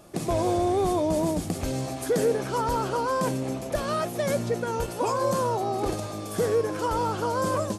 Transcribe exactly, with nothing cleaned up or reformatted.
뭐 그래 하하 다 생각나 뭐 그래 하하